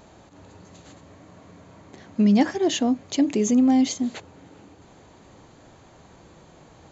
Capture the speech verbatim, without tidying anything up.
у меня хорошо чем ты занимаешься